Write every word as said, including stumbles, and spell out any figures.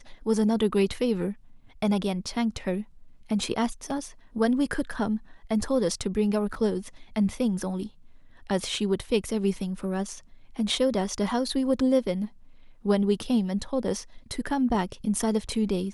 was another great favor, and again thanked her, and she asked us when we could come, and told us to bring our clothes and things only, as she would fix everything for us, and showed us the house we would live in, when we came, and told us to come back inside of two days.